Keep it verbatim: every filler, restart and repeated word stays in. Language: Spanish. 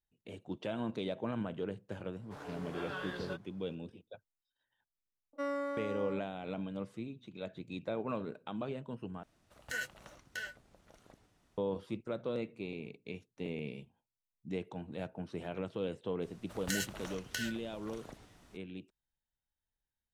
escuchan, aunque ya con las mayores tardes, porque la mayoría escucha ese tipo de música. Pero la, la menor sí, chiqui- la chiquita, bueno, ambas vienen con sus madres. Yo sí trato de que, este, de, con- de aconsejarla sobre, sobre ese tipo de música. Yo sí le hablo, eh,